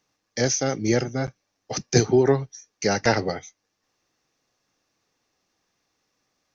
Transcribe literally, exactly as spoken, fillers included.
Esa mierda, os te juro que acaba.